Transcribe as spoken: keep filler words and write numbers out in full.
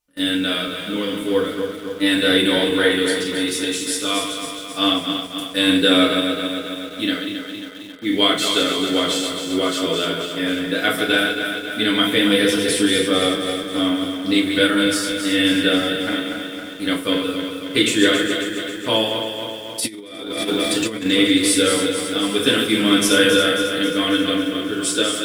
in uh, northern Florida, and uh, you know all the radios and T V stations stopped, um, and uh, you know we watched uh, we watched we watched all that, and after that, you know my family has a history of uh, um, Navy veterans, and uh, kind of you know felt a patriotic call to uh, to join the Navy. So um, within a few months, I had uh, you know, gone and done recruiter stuff.